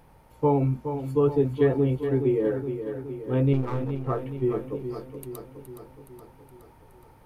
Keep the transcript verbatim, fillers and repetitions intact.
Foam floated gently through the air, landing on parked vehicles.